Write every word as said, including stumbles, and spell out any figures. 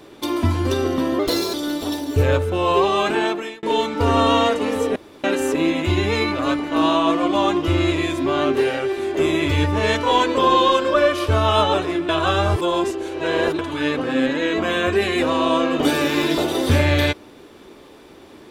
Therefore everyone that is here sing a carol on his manner. If they go known, we shall him have us, let we be merry always.